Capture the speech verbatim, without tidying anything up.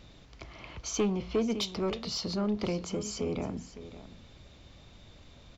сеня федя четвертый сезон третья серия